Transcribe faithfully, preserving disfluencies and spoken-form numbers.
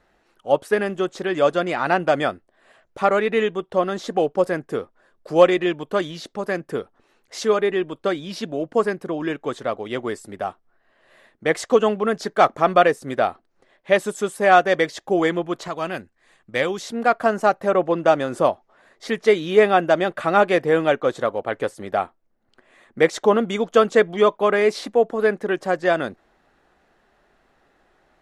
없애는 조치를 여전히 안 한다면 팔월 일일부터는 십오 퍼센트, 구월 일일부터 이십 퍼센트, 시월 일일부터 이십오 퍼센트로 올릴 것이라고 예고했습니다. 멕시코 정부는 즉각 반발했습니다. 헤수스 세아데 멕시코 외무부 차관은 매우 심각한 사태로 본다면서 실제 이행한다면 강하게 대응할 것이라고 밝혔습니다. 멕시코는 미국 전체 무역 거래의 십오 퍼센트를 차지하는